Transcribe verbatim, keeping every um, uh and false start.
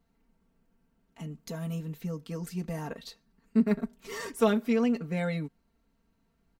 and don't even feel guilty about it. So I'm feeling very